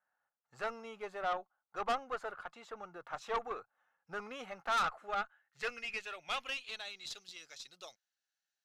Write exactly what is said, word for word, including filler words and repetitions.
जोंनि गेजेराव गोबां बोसोर खाथि सोमोन्दो थासेयावबो नोंनि हेंथा आखुआ जोंनि गेजेराव माबोरै एना एनि सोमजिहोगासिनो दं।